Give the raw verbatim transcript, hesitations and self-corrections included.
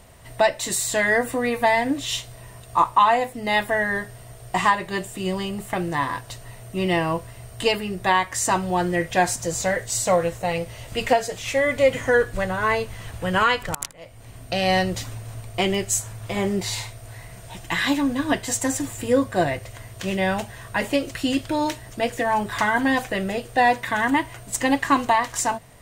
But to serve revenge, I have never had a good feeling from that. You know, giving back someone their just desserts sort of thing. Because it sure did hurt when I when I got it. And and it's and I don't know, it just doesn't feel good. You know, I think people make their own karma. If they make bad karma, it's going to come back some.